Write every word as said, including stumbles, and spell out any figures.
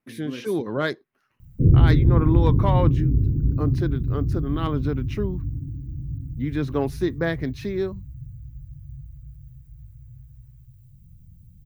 sure, right? All right, you know the Lord called you unto the unto the knowledge of the truth. You just gonna sit back and chill?